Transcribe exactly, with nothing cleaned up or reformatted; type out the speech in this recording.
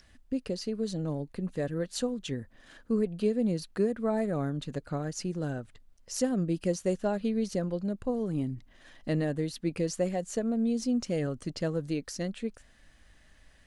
because he was an old Confederate soldier who had given his good right arm to the cause he loved. Some because they thought he resembled Napoleon, and others because they had some amusing tale to tell of the eccentric